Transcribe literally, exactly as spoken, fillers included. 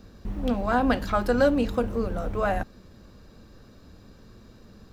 หนูว่าเหมือนเขาจะเริ่มมีคนอื่นแล้วด้วยอะ